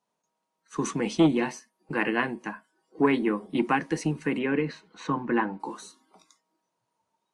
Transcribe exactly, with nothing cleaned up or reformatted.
Sus mejillas, garganta, cuello y partes inferiores son blancos.